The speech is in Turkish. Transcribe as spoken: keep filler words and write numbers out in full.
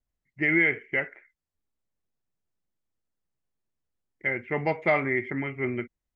devir açacak. Evet, robotlarla yaşamak zorunda